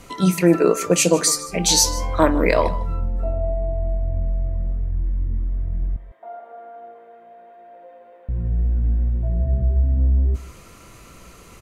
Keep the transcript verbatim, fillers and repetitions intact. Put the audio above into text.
E three booth, which looks just unreal.